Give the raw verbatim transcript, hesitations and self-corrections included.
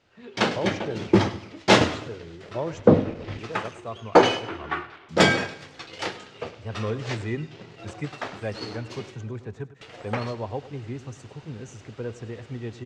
Baustelle. Baustelle. Baustelle. Jeder Satz darf nur ein Stück haben. Ich habe neulich gesehen, es gibt, vielleicht ganz kurz zwischendurch der Tipp, wenn man mal überhaupt nicht weiß, was zu gucken ist, es gibt bei der Z D F-Mediathek